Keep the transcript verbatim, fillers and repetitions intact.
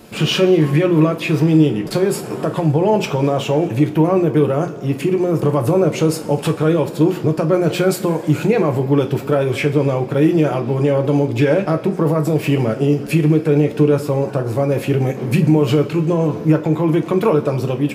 W przestrzeni wielu lat się zmienili. Co jest taką bolączką naszą, wirtualne biura i firmy prowadzone przez obcokrajowców, notabene często ich nie ma w ogóle tu w kraju, siedzą na Ukrainie albo nie wiadomo gdzie, a tu prowadzą firmę i firmy te niektóre są tak zwane firmy widmo, że trudno jakąkolwiek kontrolę tam zrobić.